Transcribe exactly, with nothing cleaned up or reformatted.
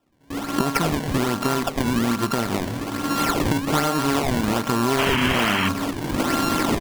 Looking to a great enemy the devil, he prowls along like a roaring lion.